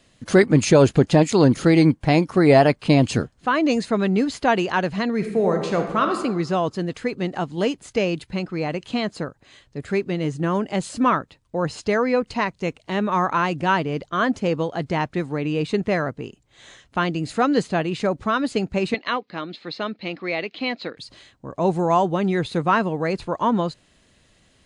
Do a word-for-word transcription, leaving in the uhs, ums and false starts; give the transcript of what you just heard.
Treatment shows potential in treating pancreatic cancer. Findings from a new study out of Henry Ford show promising results in the treatment of late-stage pancreatic cancer. The treatment is known as SMART, or stereotactic M R I-guided on-table adaptive radiation therapy. Findings from the study show promising patient outcomes for some pancreatic cancers, where overall one-year survival rates were almost